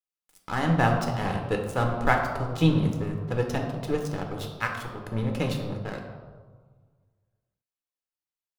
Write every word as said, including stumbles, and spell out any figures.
I am bound to add that some practical geniuses have attempted to establish actual communication with her.